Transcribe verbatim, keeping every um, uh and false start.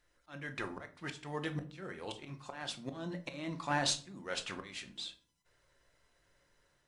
under direct restorative materials in Class one and Class two restorations.